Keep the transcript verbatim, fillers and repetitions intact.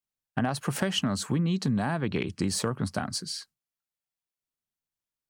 And as professionals, we need to navigate these circumstances.